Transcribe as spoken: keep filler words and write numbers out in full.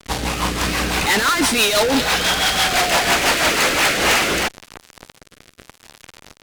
And I feel